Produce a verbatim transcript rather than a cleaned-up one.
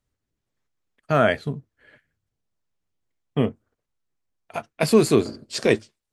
はい。そう、うん。あ、あ、そうです、そうです。近い。